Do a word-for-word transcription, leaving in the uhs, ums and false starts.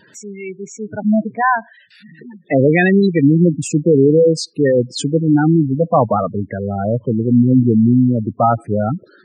συζήτηση, πραγματικά. Εγώ για να είμαι ειλικρινής με τους σούπερ ήρωες και τις σούπερ δυνάμεις δεν τα πάω πάρα πολύ καλά. Έχω λίγο μια εγγενή αντιπάθεια.